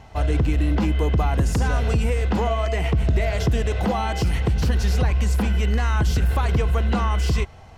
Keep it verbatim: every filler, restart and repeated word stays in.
They getting deeper by the time we hit broad and dash through the quadrant. Trenches like it's Vietnam shit, fire alarm shit.